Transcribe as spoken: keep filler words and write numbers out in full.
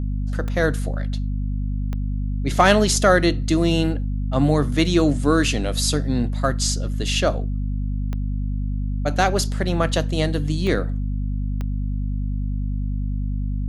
prepared for it. We finally started doing a more video version of certain parts of the show. But that was pretty much at the end of the year.